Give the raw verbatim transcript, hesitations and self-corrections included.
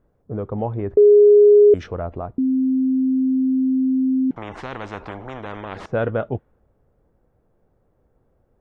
Önök a Ma Hét műsorát látják. Mint szervezetünk minden más szerve